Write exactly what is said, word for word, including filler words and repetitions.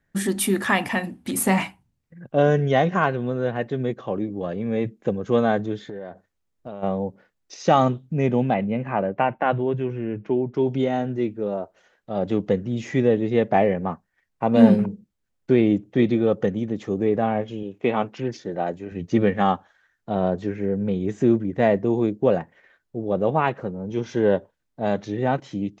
就是去看一看比赛。呃，年卡什么的还真没考虑过，因为怎么说呢，就是，呃，像那种买年卡的大大多就是周周边这个，呃，就本地区的这些白人嘛，他嗯。们对对这个本地的球队当然是非常支持的，就是基本上，呃，就是每一次有比赛都会过来。我的话可能就是，呃，只是想体